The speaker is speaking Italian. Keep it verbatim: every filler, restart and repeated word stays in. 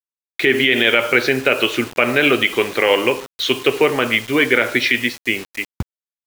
che viene rappresentato sul pannello di controllo sotto forma di due grafici distinti.